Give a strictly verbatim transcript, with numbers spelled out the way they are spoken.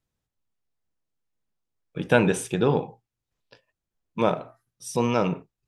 いたんですけど、まあ、そんなん